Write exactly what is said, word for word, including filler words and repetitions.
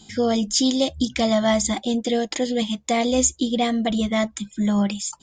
frijol, chile y calabaza, entre otros vegetales y gran variedad de flores.